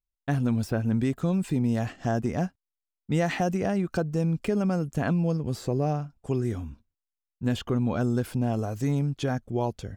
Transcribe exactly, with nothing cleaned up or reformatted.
أهلا وسهلا بكم في مياه هادئة. مياه هادئة يقدم كلمة للتأمل والصلاة كل يوم. نشكر مؤلفنا العظيم جاك والتر